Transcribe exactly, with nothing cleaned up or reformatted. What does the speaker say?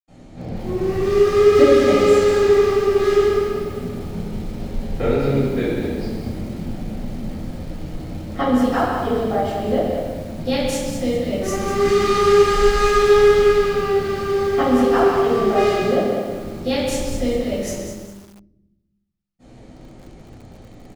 Frozen Fitness. Haben Sie auch Ihre Beispiele? Jetzt Filmtext. Haben Sie auch Ihre Beispiele? Jetzt Filmtext.